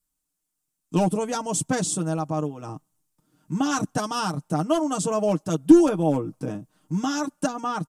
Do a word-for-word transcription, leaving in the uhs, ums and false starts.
Lo troviamo spesso nella parola. Marta, Marta, non una sola volta, due volte. Marta, Marta.